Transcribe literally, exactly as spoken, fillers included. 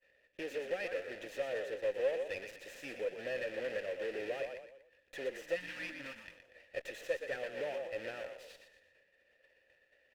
He is a writer who desires above all things to see what men and women are really like, to extenuate nothing, and to set down naught in malice.